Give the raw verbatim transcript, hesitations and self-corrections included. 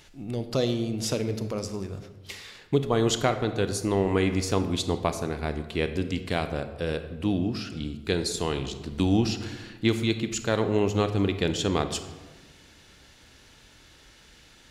não tem necessariamente um prazo de validade. Muito bem, os Carpenters, numa edição do Isto Não Passa na Rádio, que é dedicada a duos e canções de duos, eu fui aqui buscar uns norte-americanos chamados